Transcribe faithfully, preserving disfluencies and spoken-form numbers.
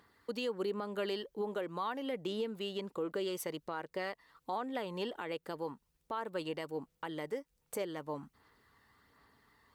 புதிய உரிமங்களில் உங்கள் மாநில டிஎம்வியின் கொள்கையை சரிபார்க்க ஆன்லைனில் அழைக்கவும், பார்வையிடவும் அல்லது செல்லவும்.